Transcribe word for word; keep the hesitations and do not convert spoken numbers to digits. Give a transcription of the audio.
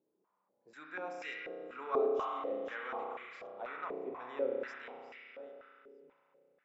Zubir said Loh Ah Chee and Gerald De Cruz. Are you not familiar with these names?